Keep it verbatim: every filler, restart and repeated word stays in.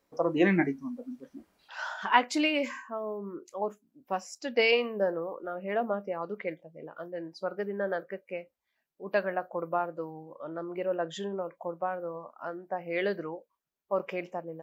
తర్వాత ಏನೇ ನಡೀತು ಅಂತ ಬಿಸ್ನೆಸ್ ಆಕ್ಚುಲಿ ಅವ್ರ ಫಸ್ಟ್ ಡೇ ಇಂದನು ನಾವು ಹೇಳೋ ಮಾತು ಯಾವುದು ಕೇಳ್ತಾ ಇಲ್ಲ. ಅಂದ್ರೆ ಸ್ವರ್ಗದಿಂದ ನರಕಕ್ಕೆ ಊಟಗಳನ್ನ ಕೊಡಬಾರ್ದು, ನಮ್ಗಿರೋ ಲಕ್ಸುರಿ ಅವ್ರು ಕೊಡಬಾರ್ದು ಅಂತ ಹೇಳಿದ್ರು ಅವ್ರು ಕೇಳ್ತಾ ಇರ್ಲಿಲ್ಲ.